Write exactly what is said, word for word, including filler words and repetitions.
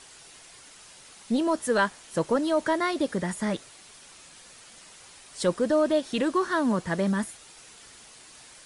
荷物はそこに置かないでください。食堂で昼ご飯を食べます。